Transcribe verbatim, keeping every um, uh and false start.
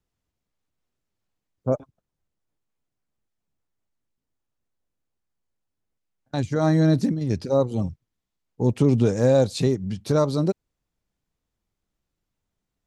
Ha, ha, şu an yönetimi iyi. Trabzon oturdu. Eğer şey Trabzon'da